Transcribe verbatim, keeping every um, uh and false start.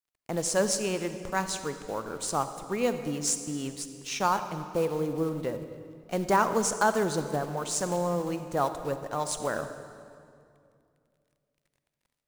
An Associated Press reporter saw three of these thieves shot and fatally wounded, and doubtless others of them were similarly dealt with elsewhere.